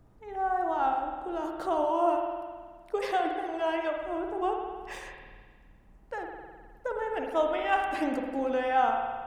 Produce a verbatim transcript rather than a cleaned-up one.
ไม่ได้ว่ะกูรักเขาอ่ะกูอยากแต่งงานกับเขาแต่ว่าแต่ทำไมเหมือนเขาไม่อยากแต่งกับกูเลยอ่ะ